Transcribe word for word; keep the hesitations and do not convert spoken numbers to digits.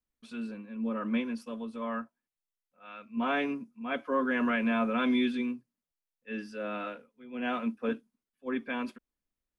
and, and what our maintenance levels are. Uh, mine, my program right now that I'm using is uh, we went out and put forty pounds per